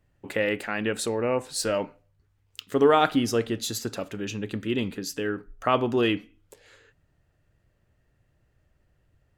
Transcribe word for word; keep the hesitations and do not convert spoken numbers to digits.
okay, kind of, sort of. So for the Rockies, like, it's just a tough division to compete in because they're probably